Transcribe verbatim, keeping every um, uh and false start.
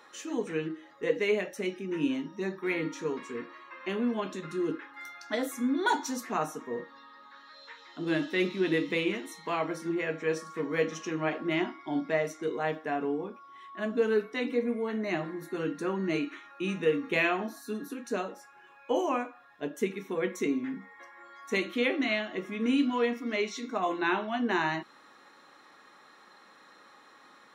children that they have taken in, their grandchildren, and we want to do it as much as possible. I'm going to thank you in advance. Barbara's new hairdressers for registering right now on bags good life dot org. And I'm going to thank everyone now who's going to donate either gowns, suits, or tux, or a ticket for a team. Take care now. If you need more information, call nine one nine,